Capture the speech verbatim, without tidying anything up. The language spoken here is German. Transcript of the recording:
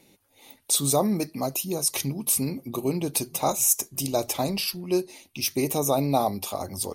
Zusammen mit Matthias Knutzen gründete Tast die Lateinschule, die später seinen Namen tragen sollte.